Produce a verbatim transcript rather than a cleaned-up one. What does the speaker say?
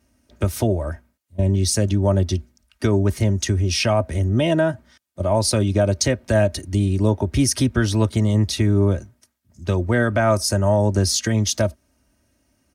before. And you said you wanted to go with him to his shop in Mana, but also you got a tip that the local peacekeepers looking into the whereabouts and all this strange stuff.